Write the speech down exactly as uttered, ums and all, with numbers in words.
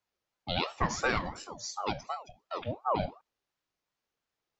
Les façades sont symétriques.